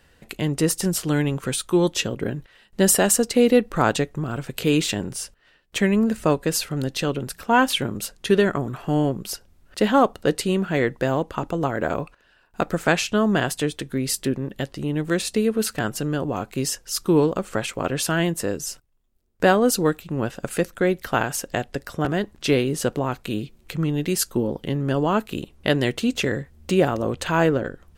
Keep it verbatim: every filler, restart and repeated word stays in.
and distance learning for school children necessitated project modifications, turning the focus from the children's classrooms to their own homes. To help, the team hired Belle Papalardo, a professional master's degree student at the University of Wisconsin-Milwaukee's School of Freshwater Sciences. Belle is working with a fifth grade class at the Clement J. Zablocki Community School in Milwaukee and their teacher, Diallo Tyler.